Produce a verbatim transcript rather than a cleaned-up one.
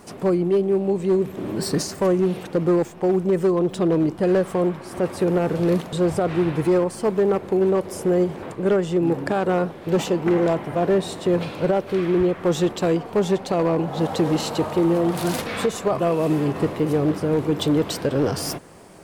Po imieniu mówił ze swoim, kto było w południe, wyłączono mi telefon stacjonarny, że zabił dwie osoby na Północnej. Grozi mu kara do siedmiu lat w areszcie. Ratuj mnie, pożyczaj. Pożyczałam rzeczywiście pieniądze. Przyszła, dałam jej te pieniądze o godzinie czternastej.